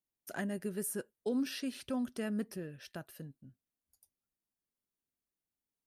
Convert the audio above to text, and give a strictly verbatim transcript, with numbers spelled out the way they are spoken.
eine gewisse Umschichtung der Mittel stattfinden.